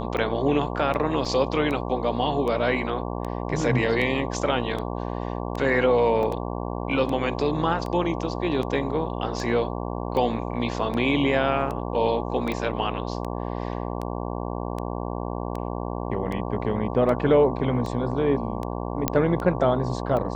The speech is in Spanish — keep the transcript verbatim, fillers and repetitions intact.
compremos unos carros nosotros y nos pongamos a jugar ahí, ¿no? Que sería bien extraño. Pero los momentos más bonitos que yo tengo han sido con mi familia o con mis hermanos. Qué bonito, qué bonito. Ahora que lo, que lo mencionas, lo del- a mí también me encantaban esos carros.